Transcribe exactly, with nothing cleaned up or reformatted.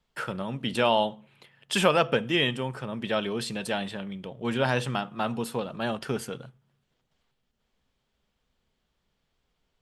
可能比较，至少在本地人中可能比较流行的这样一项运动，我觉得还是蛮蛮不错的，蛮有特色的。